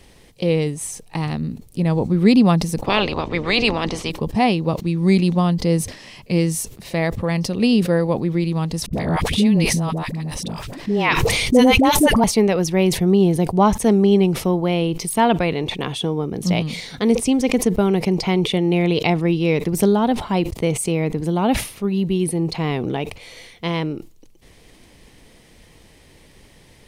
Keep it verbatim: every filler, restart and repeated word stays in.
is, um, you know, what we really want is equality. What we really want is equal pay. What we really want is is fair parental leave, or what we really want is fair opportunities and all that kind of stuff. Yeah. So like that's the question that was raised for me, is like, what's a meaningful way to celebrate International Women's Day? Mm-hmm. And it seems like it's a bone of contention nearly every year. There was a lot of hype this year. There was a lot of freebies in town. Like, um,